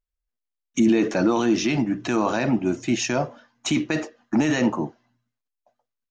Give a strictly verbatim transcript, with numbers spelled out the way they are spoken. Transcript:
Il est à l'origine du théorème de Fischer-Tippett-Gnedenko.